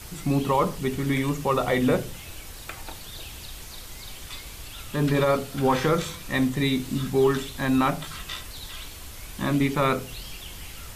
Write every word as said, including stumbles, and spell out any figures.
smooth rod which will be used for the idler. Then there are washers, M three bolts and nuts, and these are